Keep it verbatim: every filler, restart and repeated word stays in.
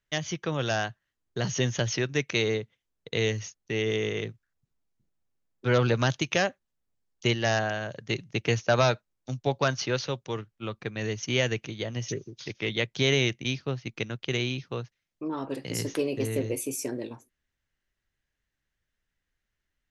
así como la, la sensación de que, este, problemática de la, de, de que estaba un poco ansioso por lo que me decía de que ya nece- de que ya quiere hijos y que no quiere hijos. No, pero es que eso tiene que ser Este, decisión de los